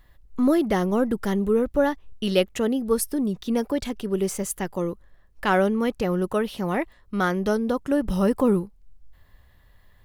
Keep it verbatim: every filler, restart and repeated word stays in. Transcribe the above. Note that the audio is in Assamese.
মই ডাঙৰ দোকানবোৰৰ পৰা ইলেক্ট্ৰনিক বস্তু নিকিনাকৈ থাকিবলৈ চেষ্টা কৰোঁ কাৰণ মই তেওঁলোকৰ সেৱাৰ মানদণ্ডক লৈ ভয় কৰোঁ।